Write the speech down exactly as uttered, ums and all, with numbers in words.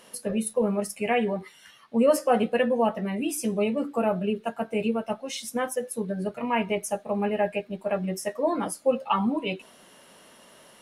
військовий морський район. У його складі перебуватиме вісім бойових кораблів та катерів, а також шістнадцять суден. Зокрема, йдеться про малі ракетні кораблі «Циклон», «Аскольд», «Амур», які